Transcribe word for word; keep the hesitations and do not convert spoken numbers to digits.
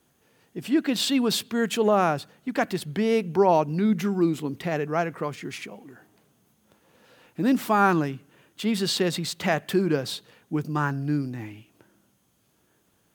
If you could see with spiritual eyes, you've got this big, broad New Jerusalem tatted right across your shoulder. And then finally, Jesus says He's tattooed us with my new name.